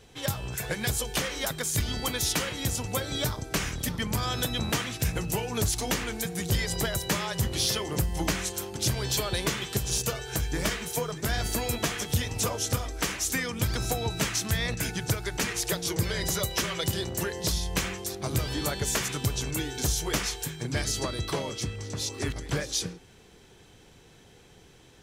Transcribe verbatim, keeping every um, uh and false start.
And that's okay, I can see you when the stray is a way out. Keep your mind on your money and roll in school. And as the years pass by, you can show them fools. But you ain't trying to hear me cause you're stuck. You're heading for the bathroom, about to get tossed up. Still looking for a rich man. You dug a ditch, got your legs up trying to get rich. I love you like a sister, but you need to switch. And that's why they called you If Betcha.